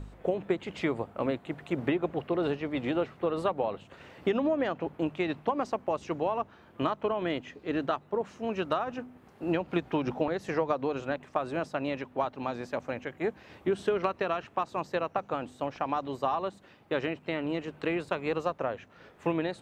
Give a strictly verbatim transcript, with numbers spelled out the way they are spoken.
competitiva, é uma equipe que briga por todas as divididas, por todas as bolas. E no momento em que ele toma essa posse de bola, naturalmente, ele dá profundidade e amplitude com esses jogadores, né, que faziam essa linha de quatro mais esse à frente aqui, e os seus laterais passam a ser atacantes, são chamados alas, e a gente tem a linha de três zagueiros atrás. O Fluminense